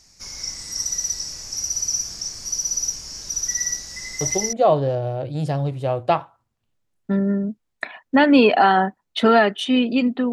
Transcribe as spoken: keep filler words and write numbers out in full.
宗教的影响会比较大。嗯，那你呃，除了去印度。